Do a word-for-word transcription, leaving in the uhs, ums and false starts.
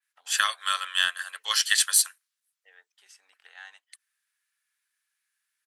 şey yapmayalım yani, hani boş geçmesin. Evet, kesinlikle yani